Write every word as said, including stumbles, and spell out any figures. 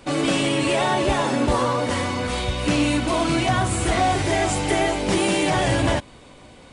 Lidia y amor, y voy a hacer de este día el mejor.